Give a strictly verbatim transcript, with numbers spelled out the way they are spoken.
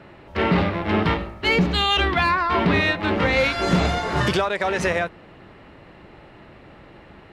Ich lade euch alle sehr herzlich